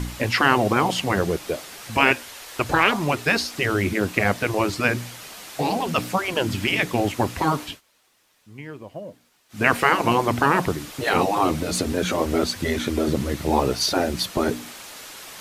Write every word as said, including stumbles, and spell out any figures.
and traveled elsewhere with them. But the problem with this theory here, Captain, was that all of the Freemans' vehicles were parked near the home. They're found on the property. Yeah, a lot of this initial investigation doesn't make a lot of sense, but